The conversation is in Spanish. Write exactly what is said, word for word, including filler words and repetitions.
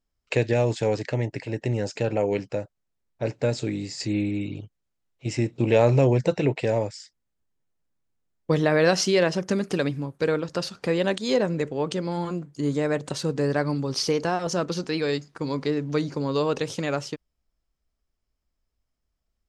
que allá, o sea, básicamente que le tenías que dar la vuelta al tazo y si, y si tú le das la vuelta te lo quedabas. Pues la verdad sí, era exactamente lo mismo, pero los tazos que habían aquí eran de Pokémon, llegué a ver tazos de Dragon Ball Z, o sea, por eso te digo, eh, como que voy como dos o tres generaciones.